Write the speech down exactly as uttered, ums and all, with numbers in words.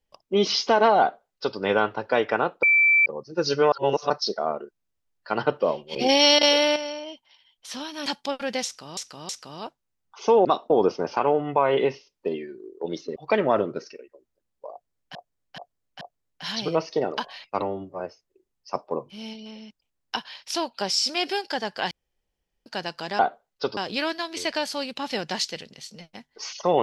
にしたら、ちょっと値段高いかなと。全然自分はその価値があるかなとは思い。へえ、そうなん、札幌ですかですかですか？そう、まあ、そうですね。サロンバイ S っていうお店、他にもあるんですけど、いろんなとこは自分がはい。好きなのあ、はサロンバイ S っていう札幌の。へえ。あ、そうか、締め文化だから、文化だから、はい。ちょっと、いろんなお店がそういうパフェを出してるんですね。そう